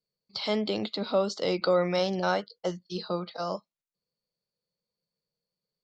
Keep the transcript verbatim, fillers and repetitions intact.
Intending to host a gourmet night at the hotel.